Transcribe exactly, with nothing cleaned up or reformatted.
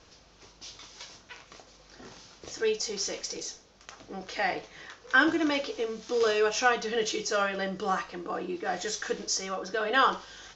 three two sixties. Okay, I'm going to make it in blue. I tried doing a tutorial in black and boy, you guys just couldn't see what was going on.